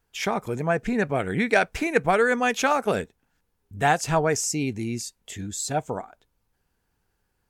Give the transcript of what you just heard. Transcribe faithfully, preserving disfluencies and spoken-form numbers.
chocolate in my peanut butter. You got peanut butter in my chocolate. That's how I see these two Sephirot.